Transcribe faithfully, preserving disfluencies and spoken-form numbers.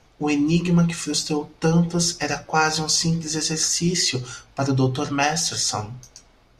O enigma que frustrou tantos era quase um simples exercício para o doutor Masterson.